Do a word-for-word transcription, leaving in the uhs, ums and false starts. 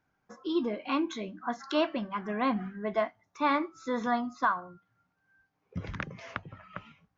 Either entering or escaping at the rim with a thin, sizzling sound.